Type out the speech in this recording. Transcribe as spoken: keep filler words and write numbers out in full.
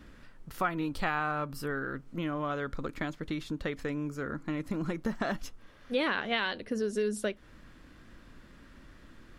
finding cabs or, you know, other public transportation type things or anything like that. Yeah, yeah, because it was, it was like